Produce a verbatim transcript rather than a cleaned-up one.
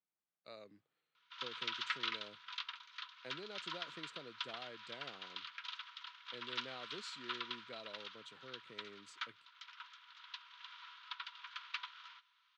um, Hurricane Katrina. And then after that, things kind of died down. And then now this year, we've got all a bunch of hurricanes. Like,